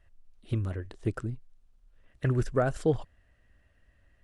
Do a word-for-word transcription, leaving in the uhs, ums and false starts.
he muttered thickly, and with wrathful